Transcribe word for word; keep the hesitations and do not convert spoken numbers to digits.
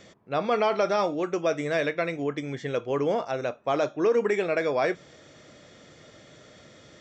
நம்ம நாட்டில் தான் ஓட்டு பார்த்தீங்கன்னா எலக்ட்ரானிக் ஓட்டிங் மிஷினில் போடுவோம். அதில் பல குளறுபடிகள் நடக்க வாய்ப்பு